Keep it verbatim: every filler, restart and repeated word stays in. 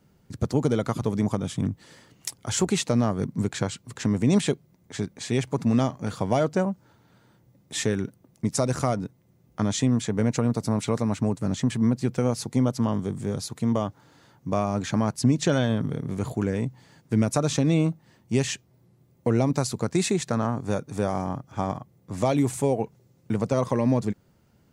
התפטרו כדי לקחת עובדים חדשים. השוק השתנה, וכשמבינים שיש פה תמונה רחבה יותר, של מצד אחד, אנשים שבאמת שואלים את עצמם שאלות על משמעות, ואנשים שבאמת יותר עסוקים בעצמם, ועסוקים בהגשמה העצמית שלהם, וכו'. ומהצד השני, יש עולם תעסוקתי שהשתנה, וה-value for לוותר על חלומות,